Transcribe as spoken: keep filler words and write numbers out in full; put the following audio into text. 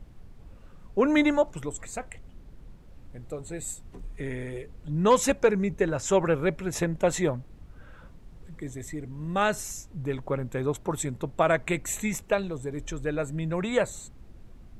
Un mínimo, pues los que saquen. Entonces, eh, no se permite la sobrerepresentación, es decir, más del cuarenta y dos por ciento, para que existan los derechos de las minorías.